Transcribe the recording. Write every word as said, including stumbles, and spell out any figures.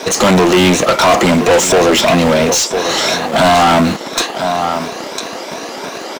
it's going to leave a copy in both folders anyways. Um, um,